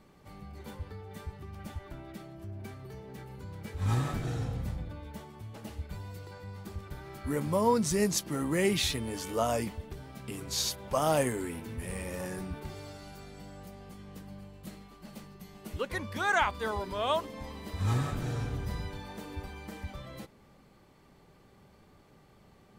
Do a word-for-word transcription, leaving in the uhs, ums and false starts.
Ramon's inspiration is like inspiring, man. Looking good out there, Ramon.